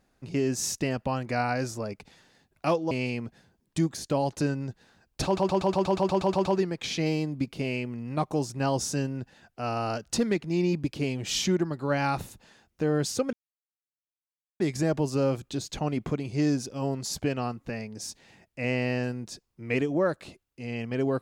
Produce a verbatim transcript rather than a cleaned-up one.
his stamp on guys like Outlaw Game, Duke Dalton, Tully McShane became Knuckles Nelson, uh, Tim McNeely became Shooter McGrath. There are so many examples of just Tony putting his own spin on things and made it work and made it work